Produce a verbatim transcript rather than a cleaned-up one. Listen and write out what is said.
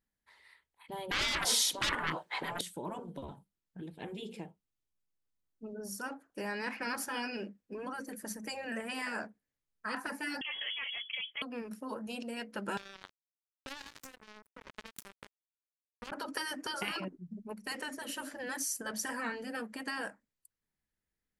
احنا يا جماعة مش بره، احنا مش في اوروبا ولا في امريكا. بالظبط، يعني احنا مثلا موضة الفساتين اللي هي عارفة فيها جيوب من فوق دي اللي هي بتبقى برضه ابتدت تظهر، ايوه. وابتديت أشوف الناس لابساها عندنا وكده.